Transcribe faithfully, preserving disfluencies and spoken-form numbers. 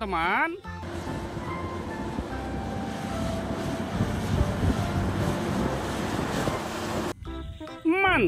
teman. Man